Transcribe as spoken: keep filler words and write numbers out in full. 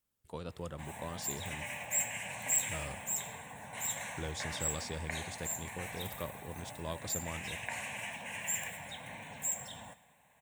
koita tuoda mukaan siihen. Ää, löysin sellaisia hengitystekniikoita, jotka onnistu laukaisemaan